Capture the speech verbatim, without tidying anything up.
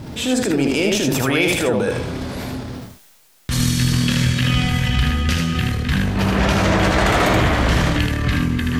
This is going to be an inch and three eighths drill bit.